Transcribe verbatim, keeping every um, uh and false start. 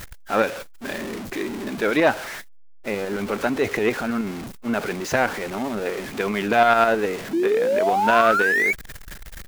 a ver, eh, que en teoría eh, lo importante es que dejan un, un aprendizaje, ¿no? De, de humildad, de, de, de bondad, de,